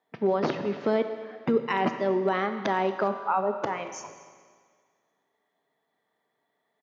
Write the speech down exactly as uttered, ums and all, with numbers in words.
was referred to as the Van Dyck of our times.